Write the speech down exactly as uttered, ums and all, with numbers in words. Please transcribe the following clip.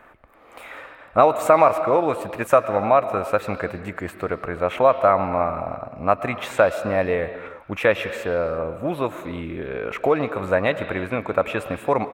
А вот в Самарской области тридцатого марта совсем какая-то дикая история произошла. Там на три часа сняли учащихся вузов и школьников занятий, привезли на какой-то общественный форум.